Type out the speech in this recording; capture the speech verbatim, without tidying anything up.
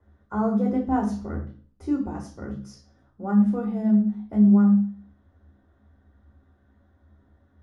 I'll get a passport, two passports, one for him and one